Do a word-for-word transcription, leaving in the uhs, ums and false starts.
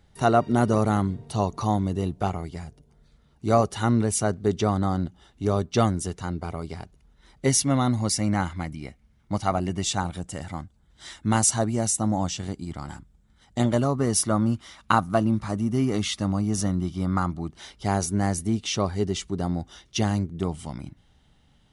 طلب ندارم تا کام دل براید، یا تن رسد به جانان یا جان ز تن براید. اسم من حسین احمدیه، متولد شرق تهران. مذهبی هستم و عاشق ایرانم. انقلاب اسلامی اولین پدیده اجتماعی زندگی من بود که از نزدیک شاهدش بودم و جنگ دومین.